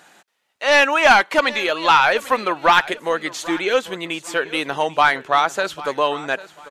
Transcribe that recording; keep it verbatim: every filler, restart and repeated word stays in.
And we are coming to you live from the Rocket Mortgage Studios when you need certainty in the home buying process with a loan that